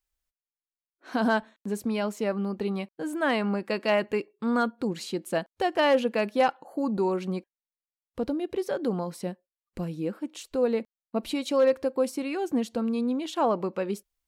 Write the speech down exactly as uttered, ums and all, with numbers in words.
«Ха-ха», – засмеялся я внутренне, – «знаем мы, какая ты натурщица, такая же, как я, художник». Потом я призадумался. Поехать, что ли? Вообще, человек такой серьезный, что мне не мешало бы повести